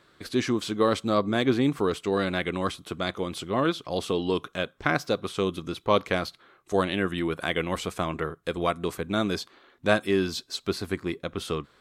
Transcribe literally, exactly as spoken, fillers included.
Next issue of Cigar Snob magazine for a story on Aganorsa tobacco and cigars. Also look at past episodes of this podcast for an interview with Aganorsa founder Eduardo Fernandez. That is specifically episode